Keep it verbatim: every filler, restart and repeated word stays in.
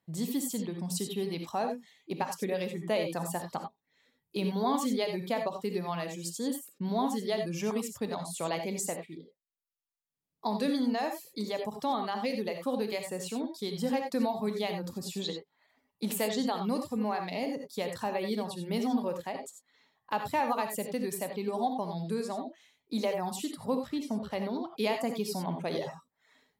difficile de constituer des preuves et parce que le résultat est incertain. Et moins il y a de cas portés devant la justice, moins il y a de jurisprudence sur laquelle s'appuyer. En deux mille neuf, il y a pourtant un arrêt de la Cour de cassation qui est directement relié à notre sujet. Il s'agit d'un autre Mohamed qui a travaillé dans une maison de retraite. Après avoir accepté de s'appeler Laurent pendant deux ans, il avait ensuite repris son prénom et attaqué son employeur.